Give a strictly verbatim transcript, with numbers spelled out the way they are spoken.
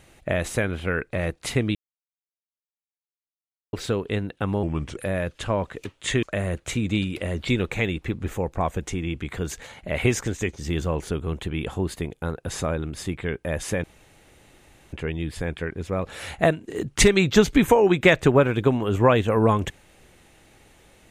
uh, Senator uh, Timmy. Also in a moment uh, talk to uh, T D uh, Gino Kenny, People Before Profit T D, because uh, his constituency is also going to be hosting an asylum seeker uh, centre, a new centre as well. Um, Timmy, just before we get to whether the government was right or wrong